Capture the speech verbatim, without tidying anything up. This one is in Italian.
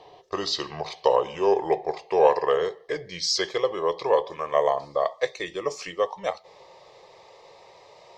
Prese il mortaio, lo portò al re e disse che l'aveva trovato nella landa e che glielo offriva come atto.